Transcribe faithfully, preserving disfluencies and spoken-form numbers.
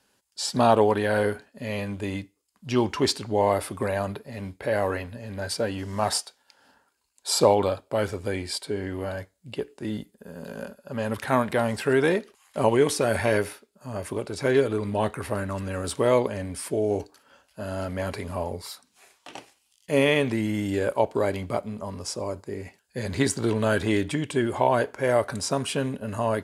smart audio and the dual twisted wire for ground and power in, and they say you must solder both of these to uh, get the uh, amount of current going through there. Oh, we also have, I forgot to tell you, a little microphone on there as well, and four uh, mounting holes. And the uh, operating button on the side there. And here's the little note here: due to high power consumption and high